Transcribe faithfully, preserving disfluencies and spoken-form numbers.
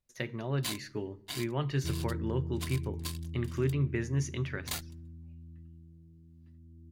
Technology School, we want to support local people, including business interests.